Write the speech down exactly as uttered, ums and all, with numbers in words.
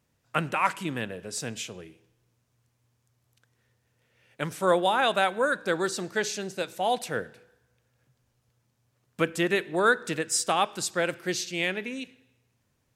undocumented, essentially. And for a while that worked. There were some Christians that faltered. But did it work? Did it stop the spread of Christianity?